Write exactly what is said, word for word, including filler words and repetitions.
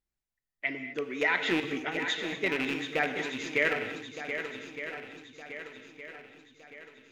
And the reaction would be unexpected, and these guys would just be scared of us, scared of us, scared of us, scared of us, scared of us, scared of us.